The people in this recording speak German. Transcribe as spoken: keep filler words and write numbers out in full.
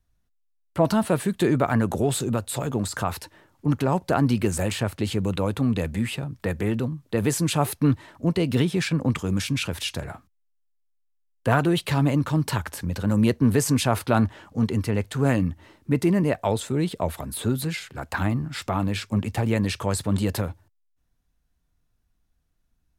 Plantin verfügte über eine große Überzeugungskraft und glaubte an die gesellschaftliche Bedeutung der Bücher, der Bildung, der Wissenschaften und der griechischen und römischen Schriftsteller. Dadurch kam er in Kontakt mit renommierten Wissenschaftlern und Intellektuellen, mit denen er ausführlich auf Französisch, Latein, Spanisch und Italienisch korrespondierte.